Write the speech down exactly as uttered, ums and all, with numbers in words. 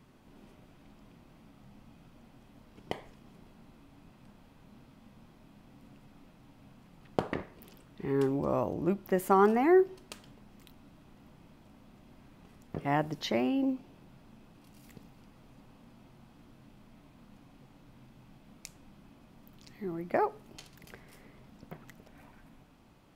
And we'll loop this on there. Add the chain. Here we go.